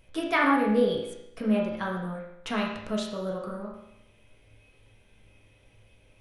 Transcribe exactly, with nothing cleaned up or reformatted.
Get down on your knees, commanded Eleanor, trying to push the little girl.